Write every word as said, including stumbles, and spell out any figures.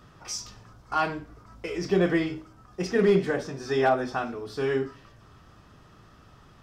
and it is going to be it's going to be interesting to see how this handles. So